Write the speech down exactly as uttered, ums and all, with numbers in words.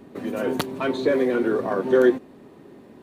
United. I'm standing under our very